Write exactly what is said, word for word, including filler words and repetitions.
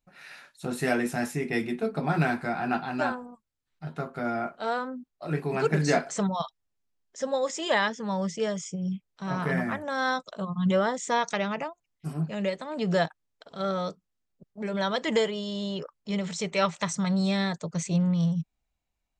sosialisasi kayak gitu kemana? Ke anak-anak Kalau atau ke um, lingkungan itu kerja? semua semua usia, semua usia sih. Uh, Oke. anak-anak, orang dewasa, kadang-kadang Mhm. yang datang juga uh, belum lama tuh dari University of Tasmania tuh ke sini.